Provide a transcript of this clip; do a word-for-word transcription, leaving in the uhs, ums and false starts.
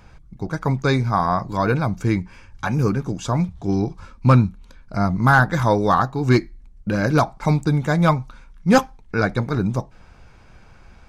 của các công ty họ gọi đến làm phiền, ảnh hưởng đến cuộc sống của mình, à, mà cái hậu quả của việc để lọt thông tin cá nhân, nhất là trong cái lĩnh vực